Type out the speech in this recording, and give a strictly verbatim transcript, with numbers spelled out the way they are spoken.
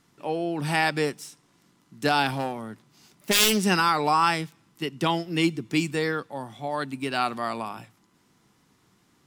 Old habits die hard. Things in our life that don't need to be there are hard to get out of our life.